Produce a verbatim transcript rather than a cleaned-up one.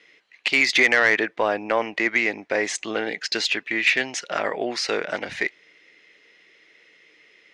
Keys generated by non-Debian-based Linux distributions are also unaffected.